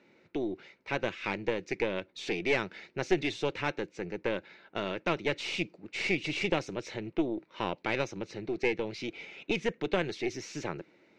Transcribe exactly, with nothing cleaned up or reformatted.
度，它的含的这个水量，那甚至说它的整个的呃，到底要去去去去到什么程度，好白到什么程度，这些东西一直不断的随着市场的